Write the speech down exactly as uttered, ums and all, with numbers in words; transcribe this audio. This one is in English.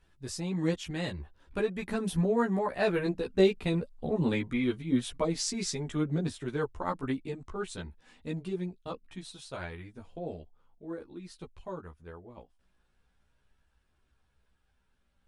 the same rich men, but it becomes more and more evident that they can only be of use by ceasing to administer their property in person and giving up to society the whole, or at least a part of their wealth.